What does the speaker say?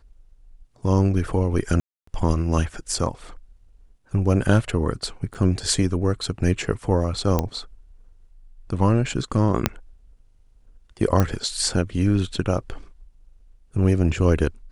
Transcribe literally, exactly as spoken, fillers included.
long before we enter upon life itself, and when afterwards we come to see the works of nature for ourselves, the varnish is gone. The artists have used it up, and we've enjoyed it